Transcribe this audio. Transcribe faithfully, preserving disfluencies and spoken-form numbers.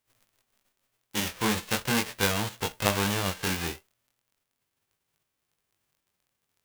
Il faut une certaine expérience pour parvenir à s'élever.